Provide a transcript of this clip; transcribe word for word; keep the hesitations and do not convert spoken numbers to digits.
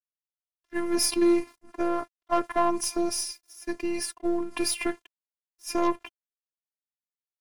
Previously, the Arkansas City School District served